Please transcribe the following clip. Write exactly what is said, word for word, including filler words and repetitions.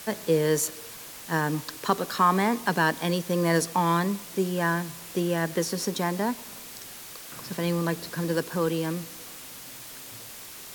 is um, public comment about anything that is on the, uh, the uh, business agenda. So if anyone would like to come to the podium.